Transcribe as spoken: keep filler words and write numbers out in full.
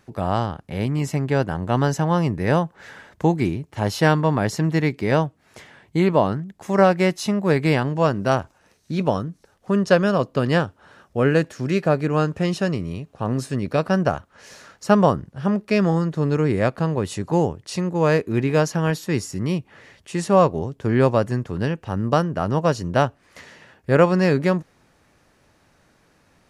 가 애인이 생겨 난감한 상황인데요. 보기 다시 한번 말씀드릴게요. 일 번 쿨하게 친구에게 양보한다. 이 번 혼자면 어떠냐? 원래 둘이 가기로 한 펜션이니 광순이가 간다. 삼 번 함께 모은 돈으로 예약한 것이고 친구와의 의리가 상할 수 있으니 취소하고 돌려받은 돈을 반반 나눠 가진다. 여러분의 의견